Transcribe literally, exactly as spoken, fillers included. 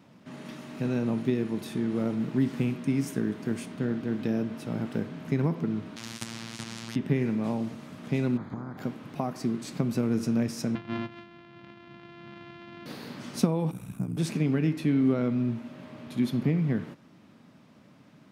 And then I'll be able to um, repaint these. They're, they're, they're, they're dead, so I have to clean them up and repaint them. I'll paint them black epoxy, which comes out as a nice semi. So I'm just getting ready to, um, to do some painting here.